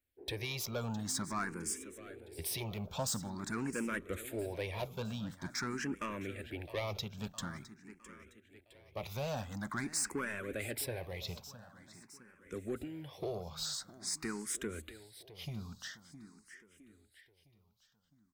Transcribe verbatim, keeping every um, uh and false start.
To these lonely survivors, it seemed impossible that only the night before they had believed the Trojan army had been granted victory. But there, in the great square where they had celebrated, the wooden horse still stood, huge.